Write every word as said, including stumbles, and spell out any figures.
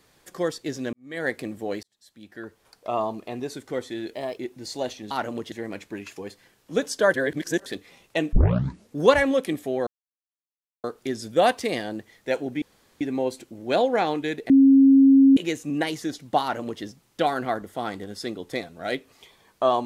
of course, is an American voiced speaker, um, and this, of course, is uh, it, the Celestion is Autumn, which is very much British voice. Let's start here. And what I'm looking for is the tan that will be the most well-rounded and biggest, nicest bottom, which is darn hard to find in a single tan, right? Um,